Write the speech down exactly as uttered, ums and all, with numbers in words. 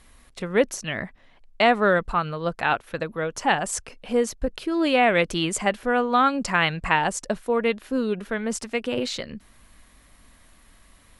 To Ritzner, ever upon the lookout for the grotesque, his peculiarities had for a long time past afforded food for mystification.